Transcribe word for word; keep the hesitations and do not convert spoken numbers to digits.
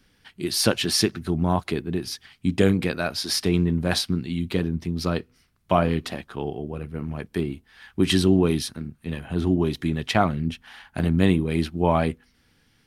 it's such a cyclical market that it's you don't get that sustained investment that you get in things like biotech or, or whatever it might be, which is always and you know has always been a challenge, and in many ways why